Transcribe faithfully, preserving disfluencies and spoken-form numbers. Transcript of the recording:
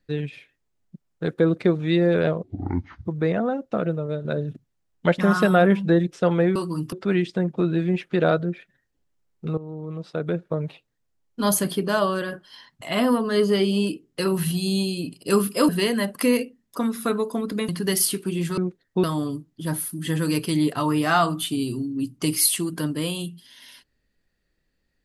Deus. É, pelo que eu vi, é é, tipo, bem aleatório, na verdade. Mas tem uns cenários Ah, dele que são meio jogo, então. futuristas, inclusive inspirados no, no Cyberpunk. Nossa, que da hora. É, mas aí eu vi, eu, eu ver, né? Porque como foi como tu bem muito desse tipo de jogo, O- então já já joguei aquele A Way Out, o It Takes Two também.